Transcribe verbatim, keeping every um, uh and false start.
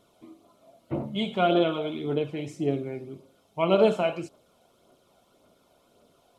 ഈ കാലയളവിൽ ഇവിടെ ഫേസ് ചെയ്യാൻ കഴിഞ്ഞു. വളരെ സാറ്റിസ്ഫൈ